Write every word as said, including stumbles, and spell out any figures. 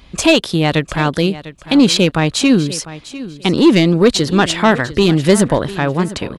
Take, he added proudly, any shape I choose, and even, which is much harder, be invisible if I want to.